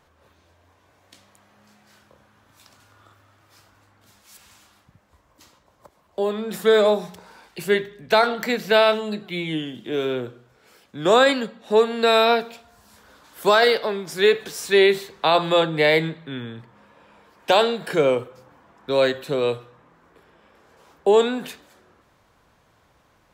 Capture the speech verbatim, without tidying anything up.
Und ich will auch, ich will Danke sagen, die äh, neunhundertzweiundsiebzig Abonnenten. Danke, Leute. Und